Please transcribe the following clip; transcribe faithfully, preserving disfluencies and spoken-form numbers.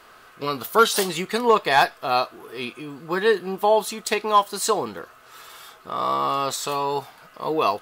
one of the first things you can look at, uh, what it involves you taking off the cylinder. Uh, so, oh well.